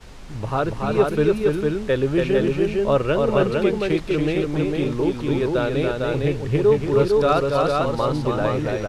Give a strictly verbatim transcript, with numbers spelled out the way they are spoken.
भारतीय film film television और रंगमंच के क्षेत्र में उनकी लोकप्रियता ने उन्हें ढेरों पुरस्कार का सम्मान दिलाया है।